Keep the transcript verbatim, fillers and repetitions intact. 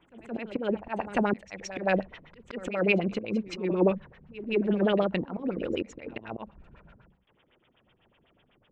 So I feel like that's some extra disorienting to be in the middle of an album release right now.